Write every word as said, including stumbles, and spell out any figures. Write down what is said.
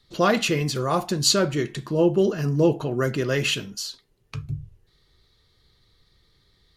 Supply chains are often subject to global and local regulations.